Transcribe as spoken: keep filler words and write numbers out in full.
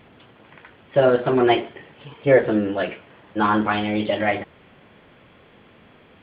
So someone like, here are some like non-binary gender identity.